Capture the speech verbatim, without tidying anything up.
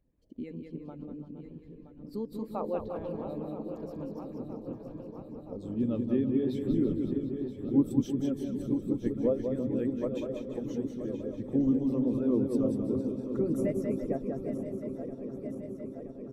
irgendjemanden so zu verurteilen, dass man also je nachdem, wer es führt, großen Schmerzen, vergewaltigen, direkt Quatsch, die Kugel muss man noch selber bezahlen. Grundsätzlich,